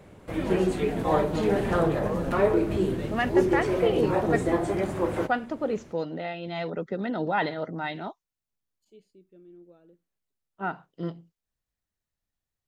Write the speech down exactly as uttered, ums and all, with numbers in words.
novanta quanto corrisponde in euro? Più o meno uguale ormai, no? Sì, sì, più o meno uguale. Ah, mm.